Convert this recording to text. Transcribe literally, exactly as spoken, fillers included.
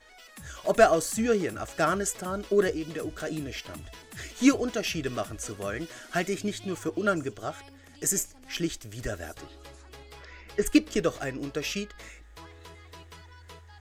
Ob er aus Syrien, Afghanistan oder eben der Ukraine stammt. Hier Unterschiede machen zu wollen, halte ich nicht nur für unangebracht, es ist schlicht widerwärtig. Es gibt jedoch einen Unterschied,